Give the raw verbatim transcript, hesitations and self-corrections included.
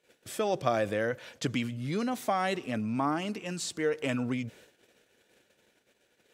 Philippi there to be unified in mind and spirit and re-